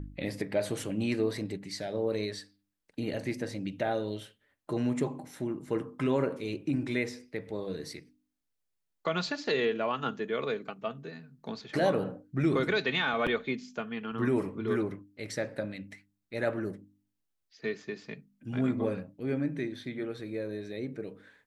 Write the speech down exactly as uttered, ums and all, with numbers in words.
En este caso, sonidos, sintetizadores, y artistas invitados, con mucho fol- folclore eh, inglés, te puedo decir. ¿Conoces eh, la banda anterior del cantante? ¿Cómo se llamaba? Claro, Porque creo Blur, que tenía varios hits también, ¿o no? Blur, Blur. Blur, exactamente. Era Blur. Sí, sí, sí. Ahí Muy me acordé. bueno. Obviamente, sí, yo lo seguía desde ahí, pero